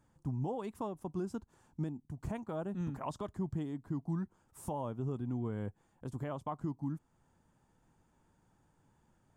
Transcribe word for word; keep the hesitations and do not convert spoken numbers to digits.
Du må ikke for, for Blizzard, men du kan gøre det. Mm. Du kan også godt købe, købe guld for, hvad hedder det nu, øh, altså du kan også bare købe guld